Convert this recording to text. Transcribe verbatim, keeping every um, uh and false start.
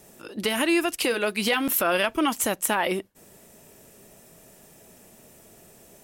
Det hade ju varit kul att jämföra på något sätt så här.